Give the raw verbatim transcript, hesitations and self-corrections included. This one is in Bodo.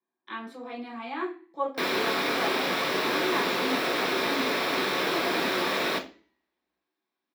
आं सहायनो हाया हरखाब